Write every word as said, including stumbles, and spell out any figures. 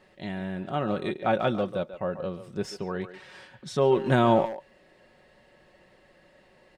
And I don't know, it, I, I love that part of this story. So now,